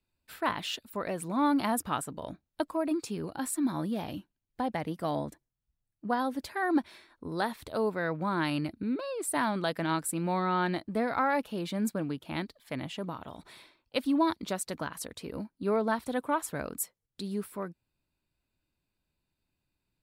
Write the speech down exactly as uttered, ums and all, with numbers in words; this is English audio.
Fresh for as long as possible, according to a sommelier, by Betty Gold. While the term leftover wine may sound like an oxymoron, there are occasions when we can't finish a bottle. If you want just a glass or two, you're left at a crossroads. Do you forget?